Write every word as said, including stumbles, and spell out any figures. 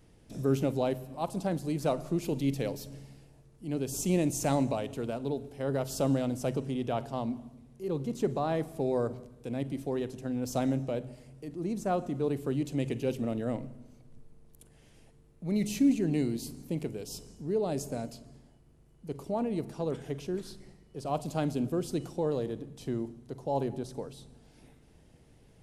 version of life oftentimes leaves out crucial details. You know, the C N N soundbite or that little paragraph summary on encyclopedia dot com, it'll get you by for the night before you have to turn in an assignment, but it leaves out the ability for you to make a judgment on your own. When you choose your news, think of this. Realize that the quantity of color pictures is oftentimes inversely correlated to the quality of discourse.